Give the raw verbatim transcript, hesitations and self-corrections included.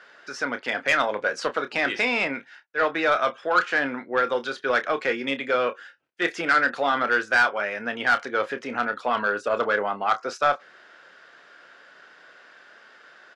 Just in with campaign a little bit. So for the campaign, there'll be a, a portion where they'll just be like, okay, you need to go fifteen hundred kilometers that way, and then you have to go fifteen hundred kilometers the other way to unlock the stuff.